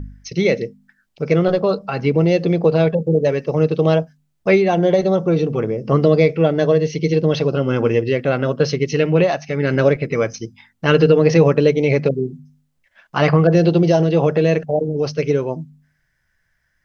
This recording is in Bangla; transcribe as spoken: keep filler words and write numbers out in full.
ঠিক আছে। তো কেননা দেখো, আহ, জীবনে তুমি কোথাও একটা পড়ে যাবে, তখন তো তোমার ওই রান্নাটাই তোমার প্রয়োজন পড়বে, তখন তোমাকে একটু রান্না করে যে শিখেছিলে তোমার সে কথা মনে পড়ে যাবে, যে একটা রান্না করতে শিখেছিলাম বলে আজকে আমি রান্না করে খেতে পারছি। নাহলে তো তোমাকে সেই হোটেলে কিনে খেতে হবে। আর এখনকার দিনে তো তুমি জানো যে হোটেলের খাওয়ার অবস্থা কিরকম।